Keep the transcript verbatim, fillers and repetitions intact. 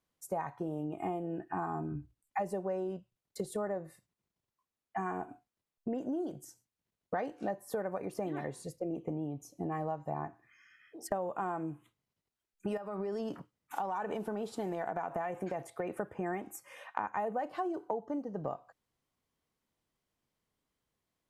stacking, and um, as a way to sort of uh, meet needs, right? That's sort of what you're saying yeah. there, is just to meet the needs. And I love that. So um, you have a really, a lot of information in there about that. I think that's great for parents. Uh, I like how you opened the book.